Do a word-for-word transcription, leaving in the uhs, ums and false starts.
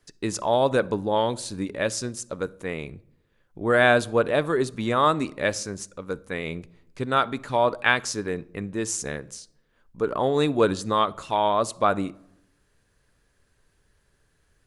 is all that belongs to the essence of a thing, whereas whatever is beyond the essence of a thing cannot be called accident in this sense, but only what is not caused by the